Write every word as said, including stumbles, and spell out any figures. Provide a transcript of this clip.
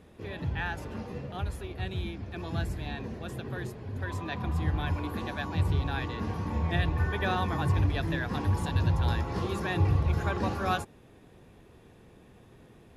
You could ask, honestly, any M L S fan, what's the first person that comes to your mind when you think of Atlanta United? And Miguel Almiron is going to be up there one hundred percent of the time. He's been incredible for us.